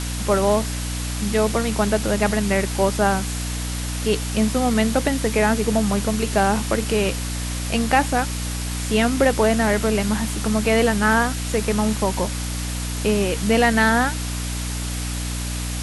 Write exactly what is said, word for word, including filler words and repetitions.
por vos. Yo por mi cuenta tuve que aprender cosas que en su momento pensé que eran así como muy complicadas, porque en casa siempre pueden haber problemas, así como que de la nada se quema un foco. Eh, de la nada